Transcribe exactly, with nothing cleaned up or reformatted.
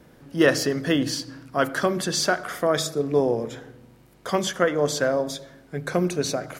Yes, in peace. I've come to sacrifice the Lord. Consecrate yourselves and come to the sacrifice.